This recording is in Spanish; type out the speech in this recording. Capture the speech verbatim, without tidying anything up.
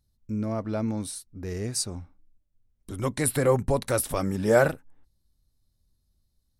No hablamos de eso. ¿Pues no que este era un podcast familiar?